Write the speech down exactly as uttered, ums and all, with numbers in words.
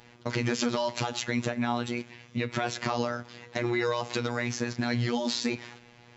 Okay, this is all touchscreen technology. You press color, and we are off to the races. Now you'll see.